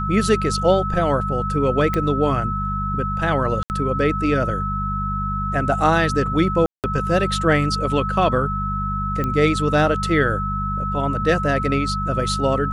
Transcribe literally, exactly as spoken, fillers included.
Music is all-powerful to awaken the one, but powerless to abate the other. And the eyes that weep over the pathetic strains of Lochaber can gaze without a tear upon the death agonies of a slaughtered